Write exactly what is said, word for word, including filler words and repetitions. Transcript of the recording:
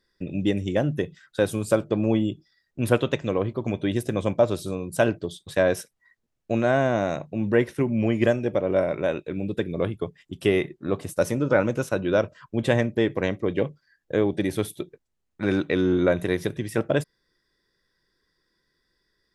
un bien gigante. O sea, es un salto muy, un salto tecnológico, como tú dijiste, no son pasos, son saltos. O sea, es una, un breakthrough muy grande para la- la- el mundo tecnológico y que lo que está haciendo realmente es ayudar. Mucha gente, por ejemplo, yo eh, utilizo estu- el- el- la inteligencia artificial para